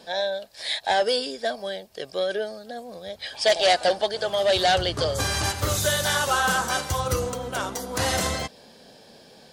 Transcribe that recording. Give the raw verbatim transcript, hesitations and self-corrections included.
A vida o muerte por una mujer. O sea que hasta un poquito más bailable y todo.